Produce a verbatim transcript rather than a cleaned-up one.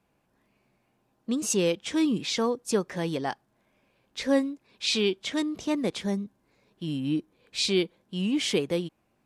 您写春雨收就可以了。春是春天的春，雨是雨水的雨。